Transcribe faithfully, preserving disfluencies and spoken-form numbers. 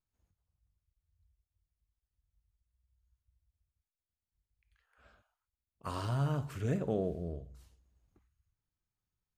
아, 그래? 어, 어.